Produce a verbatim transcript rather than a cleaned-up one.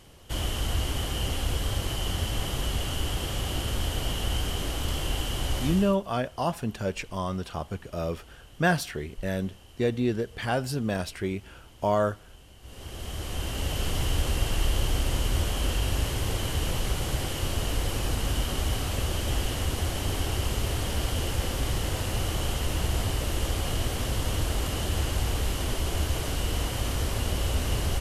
You know, I often touch on the topic of mastery and the idea that paths of mastery are